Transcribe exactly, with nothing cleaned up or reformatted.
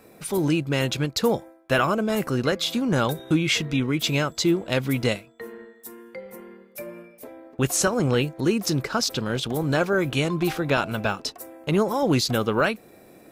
powerful lead management tool that automatically lets you know who you should be reaching out to every day. With Sellingly, leads and customers will never again be forgotten about, and you'll always know the right